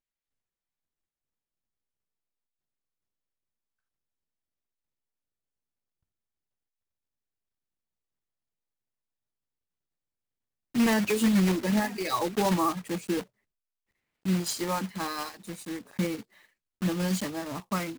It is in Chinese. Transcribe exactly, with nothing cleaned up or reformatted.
那就是你有跟他聊过吗？就是你希望他就是可以能不能想办法换一